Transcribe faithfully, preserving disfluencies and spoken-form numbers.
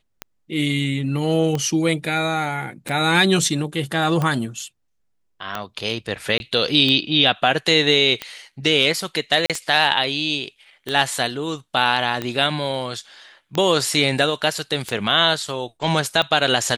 y no suben cada, cada año, sino que es cada dos años. Ah, ok, perfecto. Y, y aparte de, de eso, ¿qué tal está ahí la salud para, digamos, vos, si en dado caso te enfermas o cómo está para la salud?